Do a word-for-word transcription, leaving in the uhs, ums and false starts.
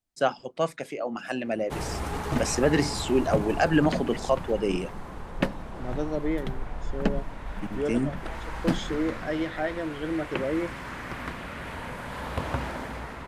هحطها في كافيه او محل ملابس، بس بدرس السوق الاول قبل ما اخد الخطوه دي. ما ده طبيعي، بس هو بيقول لك ما تخش ايه اي حاجه من غير ما تبقى ايه